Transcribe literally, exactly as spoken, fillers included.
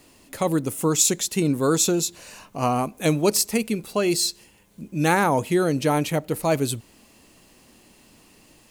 covered the first sixteen verses. Uh, and what's taking place now here in John chapter five is